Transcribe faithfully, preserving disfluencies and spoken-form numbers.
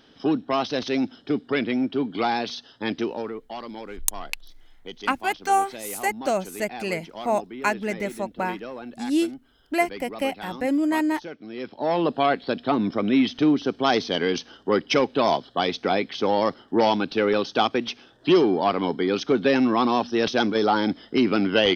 food processing to printing to glass and to auto- automotive parts. Apeto sector sekle ho agle de fokba yi blekeke abenunana. Certainly, if all the parts that come from these two supply centers were choked off by strikes or raw material stoppage, few automobiles could then run off the assembly line, even vehicles.